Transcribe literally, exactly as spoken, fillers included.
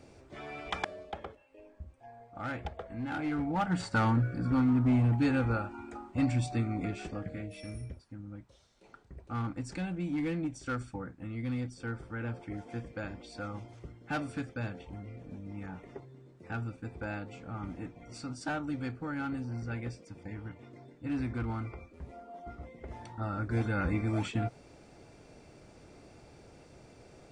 Alright, and now your water stone is going to be in a bit of a interesting-ish location. It's gonna be like, um, it's gonna be, you're gonna need surf for it, and you're gonna get surf right after your fifth badge. So have a fifth badge. Yeah, have the fifth badge. Um, it so sadly Vaporeon is, is I guess it's a favorite. It is a good one, uh, a good uh, evolution.